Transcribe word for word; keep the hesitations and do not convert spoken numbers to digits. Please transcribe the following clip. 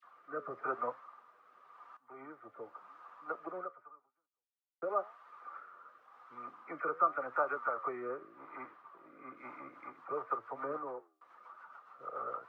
Neposredno blizu tog. Budemo neposredno blizu sela. Interesantan je taj detalj koji je i, i, i, i profesor spomenuo.